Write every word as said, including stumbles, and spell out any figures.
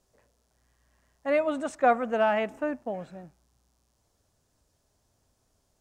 And it was discovered that I had food poisoning.